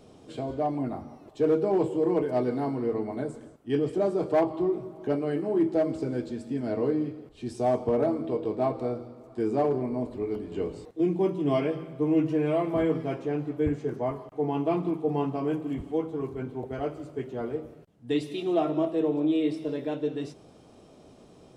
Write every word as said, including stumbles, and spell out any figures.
și-au dat mâna. Cele două surori ale neamului românesc ilustrează faptul că noi nu uităm să ne cinstim eroii și să apărăm totodată tezaurul nostru religios. În continuare, domnul general major Dacian Tiberiu Șerban, comandantul Comandamentului Forțelor pentru Operații Speciale. Destinul Armatei României este legat de destin.